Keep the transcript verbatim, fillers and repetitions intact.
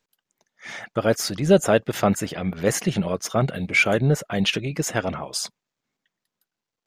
Bereits zu dieser Zeit befand sich am westlichen Ortsrand ein bescheidenes einstöckiges Herrenhaus.